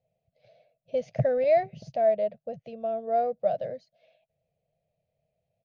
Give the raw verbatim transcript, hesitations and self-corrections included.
His career started with the Monroe Brothers.